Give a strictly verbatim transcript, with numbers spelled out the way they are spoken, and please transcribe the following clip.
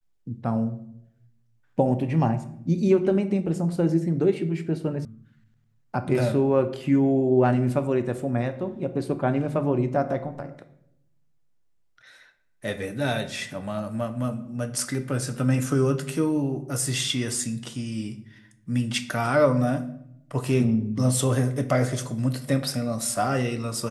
Então, ponto demais. E, e eu também tenho a impressão que só existem dois tipos de pessoas nesse. A É, pessoa que o anime favorito é Fullmetal e a pessoa que o anime favorito é Attack on Titan. é verdade. É uma, uma, uma, uma discrepância. Também foi outro que eu assisti, assim, que me indicaram, né? Porque Sim. lançou, re- parece que ficou muito tempo sem lançar, e aí lançou